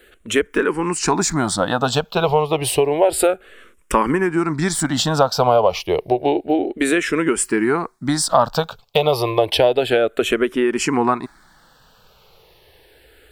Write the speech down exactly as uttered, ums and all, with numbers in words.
Cep telefonunuz çalışmıyorsa ya da cep telefonunuzda bir sorun varsa tahmin ediyorum bir sürü işiniz aksamaya başlıyor. Bu, bu, bu bize şunu gösteriyor. Biz artık en azından çağdaş hayatta şebekeye erişim olan